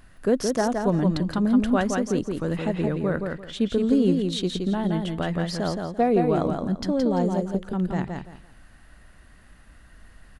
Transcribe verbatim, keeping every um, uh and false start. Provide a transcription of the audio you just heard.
Good staff woman to come in twice a week for the heavier work. She believed she could manage by herself very well until Eliza could come back.